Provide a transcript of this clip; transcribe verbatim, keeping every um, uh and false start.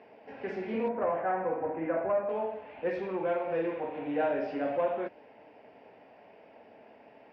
Que seguimos trabajando porque Irapuato es un lugar donde hay oportunidades. Irapuato es